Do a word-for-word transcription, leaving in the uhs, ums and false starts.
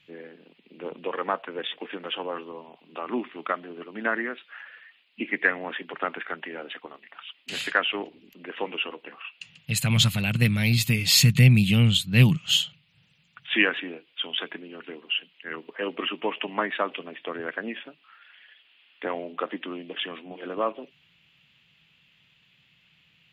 eh, do, do remate da execución das obras do, da luz, do cambio de luminarias, e que ten unhas importantes cantidades económicas, neste caso de fondos europeos. Estamos a falar de máis de sete millóns de euros. Sí, así é, son sete millóns de euros. Sí. É, o, é o presuposto máis alto na historia da Cañiza, ten un capítulo de inversións moi elevado,